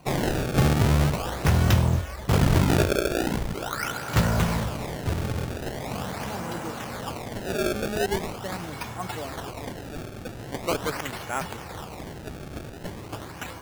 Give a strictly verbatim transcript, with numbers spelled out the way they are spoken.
Uncle. I thought this one's faster.